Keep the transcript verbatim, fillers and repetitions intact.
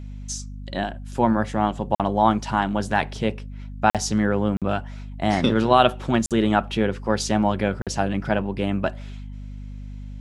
uh, former Toronto football in a long time was that kick by Samir Lumumba. And there was a lot of points leading up to it. Of course, Samuel Gilchrist had an incredible game, but